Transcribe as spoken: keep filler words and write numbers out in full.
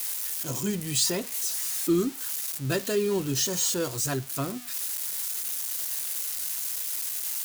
Rue du sept, E, bataillon de chasseurs alpins,